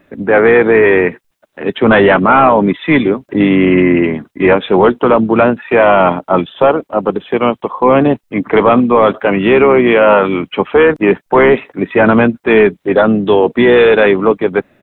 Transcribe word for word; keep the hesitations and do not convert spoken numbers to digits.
de haber eh, hecho una llamada a domicilio y, y haberse vuelto la ambulancia al S A R, aparecieron estos jóvenes increpando al camillero y al chofer y después livianamente tirando piedras y bloques de